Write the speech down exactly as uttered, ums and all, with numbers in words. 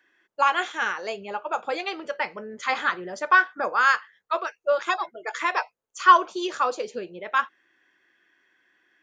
ร้านอาหาร อะไรอย่างเงี้ย เราก็แบบ เพราะยังไงมึงจะแต่งบนชายหาดอยู่แล้วใช่เปล่า? แบบว่าก็แบบ เออ แค่แบบเหมือนกับแค่แบบเช่าที่เขาเฉย ๆ อย่างงี้ได้เปล่า?